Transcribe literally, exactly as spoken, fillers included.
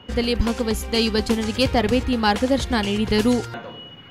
ಭಾಗವಹಿಸಿದ ಯುವಜನರಿಗೆ ತರಬೇತಿ ಮಾರ್ಗದರ್ಶನ ನೀಡಿದರು.